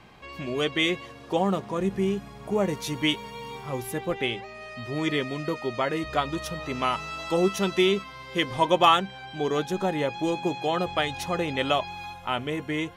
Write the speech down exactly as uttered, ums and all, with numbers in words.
मु एबे कौन करिबी कुआडे जीवी आउ सेपटे भूईरे मुंड को बाड़े कांदुछंती माँ कहउछंती हे भगवान मो रोजगारिया पुओ को कौन पाई छड़े नेल आमे बे